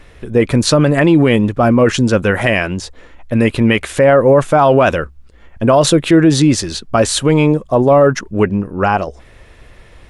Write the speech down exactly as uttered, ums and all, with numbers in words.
They can summon any wind by motions of their hands, and they can make fair or foul weather, and also cure diseases by swinging a large wooden rattle.